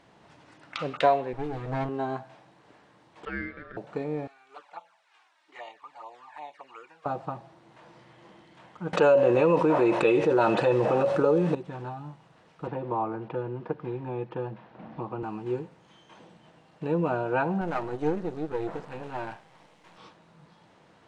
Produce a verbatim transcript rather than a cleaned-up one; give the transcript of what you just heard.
Bên trong thì quý vị nên một cái lắp tóc dài khoảng độ hai phân rưỡi đến ba phân. Ở trên thì nếu mà quý vị kỹ thì làm thêm một cái lớp lưới để cho nó có thể bò lên trên, nó thích nghỉ ngơi trên hoặc là nằm ở dưới. Nếu mà rắn nó nằm ở dưới thì quý vị có thể là